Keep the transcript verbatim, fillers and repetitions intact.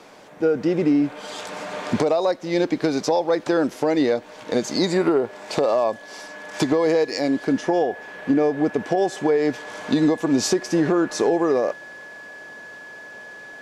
the D V D, but I like the unit because it's all right there in front of you, and it's easier to to, uh, to go ahead and control. You know, with the pulse wave, you can go from the sixty hertz over the